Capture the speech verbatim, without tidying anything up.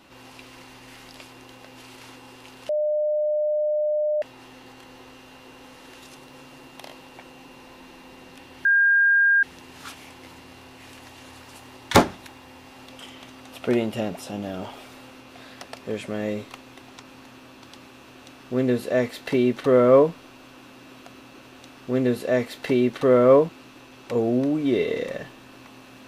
It's pretty intense, I know. There's my Windows X P Pro. Windows X P Pro. Oh yeah.